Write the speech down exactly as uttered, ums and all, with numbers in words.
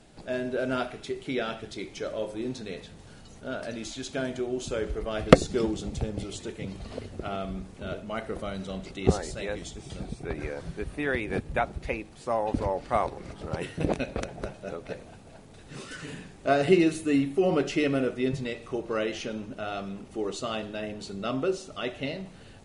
and an architect, key architecture of the internet. Uh, and he's just going to also provide his skills in terms of sticking um, uh, microphones onto desks. Right, Thank yes, you, Stephen. This is the, uh, the theory that duct tape solves all problems, right? Okay. Uh, he is the former chairman of the Internet Corporation um, for Assigned Names and Numbers, I CANN,